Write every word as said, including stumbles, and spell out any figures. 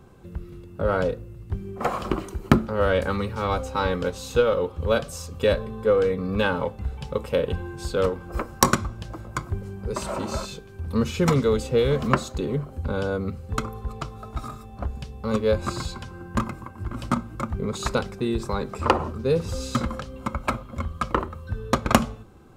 Alright. Alright, and we have our timer, so let's get going now. Okay, so this piece, I'm assuming goes here, it must do. Um, I guess we must stack these like this.